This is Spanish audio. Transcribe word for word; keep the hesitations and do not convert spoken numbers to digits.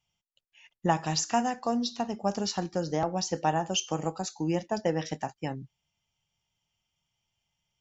La cascada consta de cuatro saltos de agua separados por rocas cubiertas de vegetación.